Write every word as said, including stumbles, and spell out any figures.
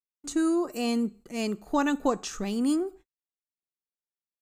to in, in quote unquote training,